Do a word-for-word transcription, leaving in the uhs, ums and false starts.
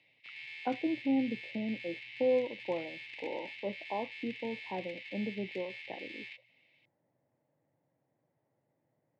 Uppingham became a full boarding school, with all pupils having individual studies.